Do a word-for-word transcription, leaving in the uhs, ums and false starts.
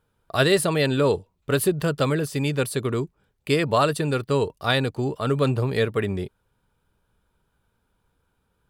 అదే సమయంలో ప్రసిద్ధ తమిళ సినీ దర్శకుడు కె.బాలచందర్తో ఆయనకు అనుబంధం ఏర్పడింది.